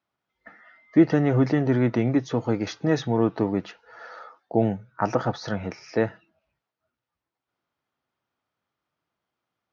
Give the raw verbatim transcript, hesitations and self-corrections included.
Би таны хөлийн дэргэд ингэж суухыг эртнээс мөрөөдөв гэж гүн алга хавсран хэллээ.